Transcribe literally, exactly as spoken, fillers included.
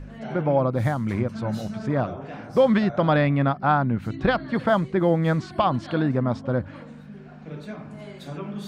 bevarade hemlighet som officiell. De vita marängerna är nu för trettiofemte gången spanska ligamästare.